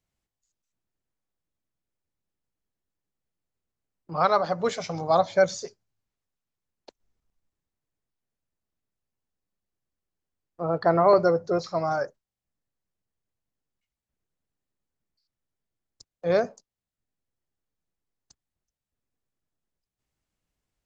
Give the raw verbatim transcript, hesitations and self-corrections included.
ما انا ما بحبوش عشان ما بعرفش ارسم. آه، كان عقده بنت وسخه معايا. ايه.